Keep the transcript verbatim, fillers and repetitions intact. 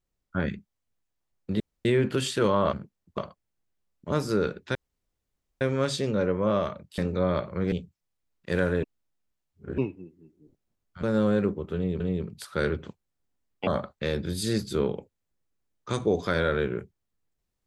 はい。理由としては、ままず、タイムマシンがあれば、危険が無限に得られる。うんうんうんお金を得ることにも使えると。まあ、えーと、事実を、過去を変えられる。